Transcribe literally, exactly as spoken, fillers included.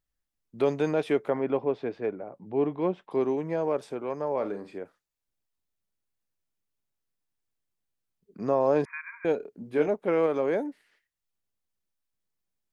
¿Dónde nació Camilo José Cela? ¿Burgos, Coruña, Barcelona o Valencia? No, en serio, yo no creo, ¿lo bien?